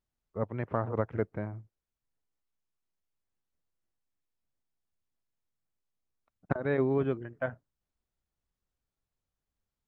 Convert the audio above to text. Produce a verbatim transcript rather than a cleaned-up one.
अपने पास रख लेते हैं। अरे वो जो घंटा,